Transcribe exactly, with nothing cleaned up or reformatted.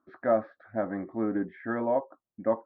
discussed have included Sherlock, Doctor